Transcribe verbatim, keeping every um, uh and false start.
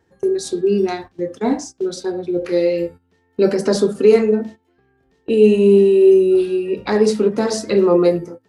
tiene su vida detrás, no sabes lo que, lo que está sufriendo, y a disfrutar el momento.